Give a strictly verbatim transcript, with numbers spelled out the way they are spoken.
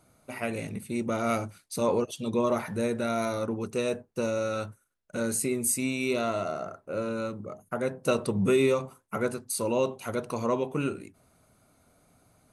حاجة يعني، في بقى سواء ورش نجارة، حدادة، روبوتات، سي ان سي، حاجات طبية، حاجات اتصالات، حاجات كهرباء، كل